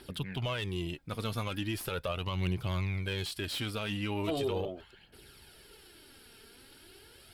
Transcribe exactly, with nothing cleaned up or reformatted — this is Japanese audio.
ちょっと前に中島さんがリリースされたアルバムに関連して取材を一度